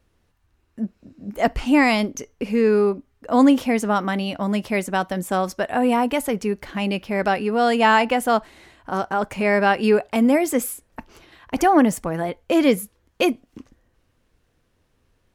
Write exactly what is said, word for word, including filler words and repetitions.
a parent who only cares about money, only cares about themselves, but, oh yeah, I guess I do kind of care about you. Well, yeah, I guess I'll, I'll, I'll care about you. And there's this, I don't want to spoil it. It is, it,